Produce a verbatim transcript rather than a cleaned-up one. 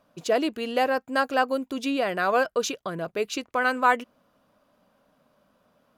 म्हज्या लिपिल्ल्या रत्नांक लागून तुजी येणावळ अशी अनपेक्षीतपणान वाडली?